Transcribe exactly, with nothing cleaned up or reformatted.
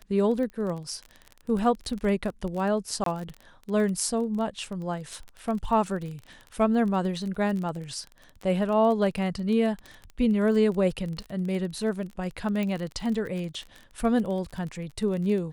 The older girls, who helped to break up the wild sod, learned so much from life, from poverty, from their mothers and grandmothers. They had all, like Antonia, been early awakened and made observant by coming at a tender age from an old country to a new.